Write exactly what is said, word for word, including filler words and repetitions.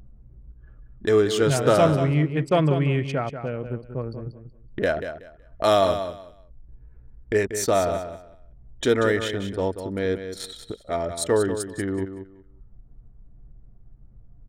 It was just no, it's, uh, on the Wii U, it's on the Wii U shop though that's closing. Yeah. yeah. Uh, it's uh, Generations Ultimate, uh, Stories two.